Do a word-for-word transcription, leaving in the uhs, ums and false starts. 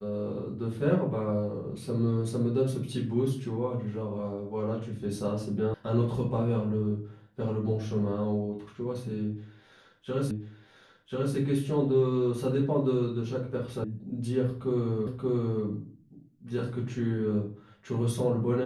euh, de faire, bah, ça me, ça me donne ce petit boost, tu vois, du genre, euh, voilà, tu fais ça, c'est bien, un autre pas vers le, vers le bon chemin ou autre, tu vois, c'est, je dirais, c'est je dirais, c'est question de, ça dépend de, de chaque personne. Dire que, que, dire que tu, euh, tu ressens le bonheur